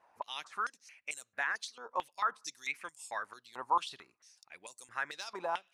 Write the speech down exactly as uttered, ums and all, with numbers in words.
Oxford and a Bachelor of Arts degree from Harvard University. I welcome Jaime Davila